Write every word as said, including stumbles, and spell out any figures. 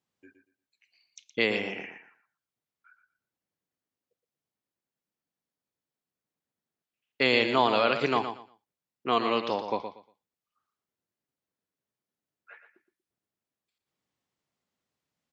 Eh, eh, no, la verdad es que no. No, no lo toco.